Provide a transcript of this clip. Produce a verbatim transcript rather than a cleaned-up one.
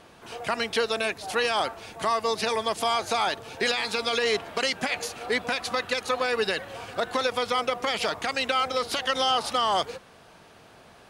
Coming to the next, three out. Carville's Hill on the far side. He lands in the lead, but he pecks. He pecks, but gets away with it. Aquilifer's under pressure. Coming down to the second last now.